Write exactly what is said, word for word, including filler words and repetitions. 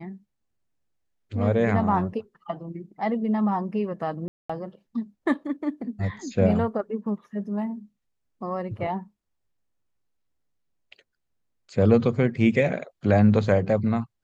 है। मैं अरे बिना भांग हाँ। के ही बता दूंगी, अरे बिना भांग के ही बता दूंगी पागल। अच्छा। मिलो कभी फुर्सत में। और क्या। चलो तो फिर ठीक है, प्लान तो सेट है अपना।